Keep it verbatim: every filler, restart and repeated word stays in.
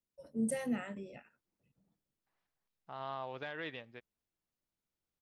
你在哪里呀？啊，我在瑞典这。